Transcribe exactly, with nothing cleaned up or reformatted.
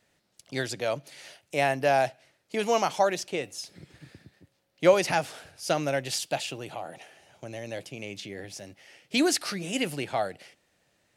years ago. And uh, he was one of my hardest kids. You always have some that are just especially hard when they're in their teenage years. And he was creatively hard.